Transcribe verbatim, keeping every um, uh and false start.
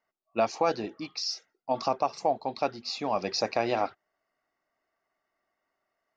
La foi de Hicks entra parfois en contradiction avec sa carrière artistique.